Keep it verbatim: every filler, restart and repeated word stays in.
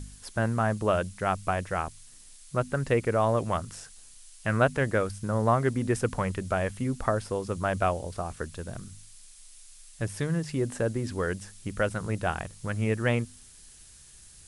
spend my blood drop by drop. Let them take it all at once, and let their ghosts no longer be disappointed by a few parcels of my bowels offered to them." As soon as he had said these words, he presently died, when he had reigned